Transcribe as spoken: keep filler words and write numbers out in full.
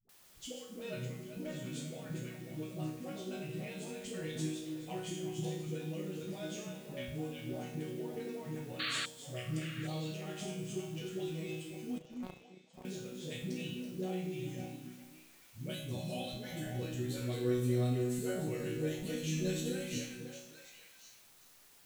Sport management and business marketing with unprecedented hands-on experiences. Our students take what they learn in the classroom and put it right to work in the marketplace. College our students don't just play games with business and need diabetes. Make the Hall Marketplace presented by Raytheon your February vacation destination.